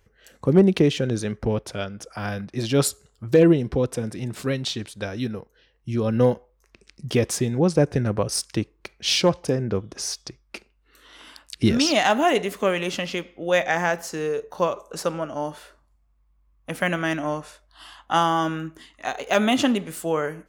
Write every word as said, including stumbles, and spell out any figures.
Communication is important, and it's just very important in friendships that, you know, you are not getting, what's that thing about stick? Short end of the stick. Yes. Me, I've had a difficult relationship where I had to cut someone off, a friend of mine off. Um, I, I mentioned it before.